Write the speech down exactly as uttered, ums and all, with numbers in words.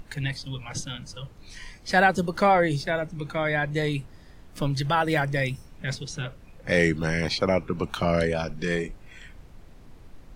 connection with my son. So shout out to Bakari. Shout out to Bakari Ade from Jabali Ade. That's what's up. Hey, man. Shout out to Bakari Ade.